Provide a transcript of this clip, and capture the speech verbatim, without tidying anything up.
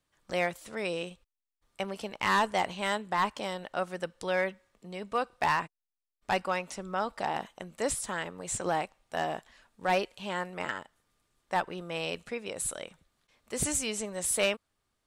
layer three, and we can add that hand back in over the blurred new book back by going to Mocha, and this time we select the right hand mat that we made previously. This is using the same